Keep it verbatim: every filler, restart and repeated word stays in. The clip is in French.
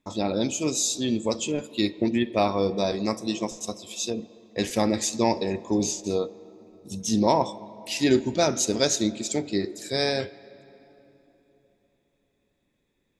revient à la même chose. Si une voiture qui est conduite par euh, bah, une intelligence artificielle, elle fait un accident et elle cause euh, dix morts, qui est le coupable? C'est vrai, c'est une question qui est très